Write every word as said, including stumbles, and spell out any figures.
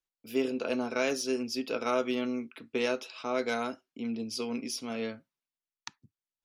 Während einer Reise in Südarabien gebärt Hagar ihm den Sohn Ismael.